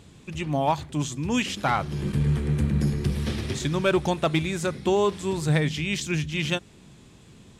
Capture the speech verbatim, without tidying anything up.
de mortos no estado. Esse número contabiliza todos os registros de janeiro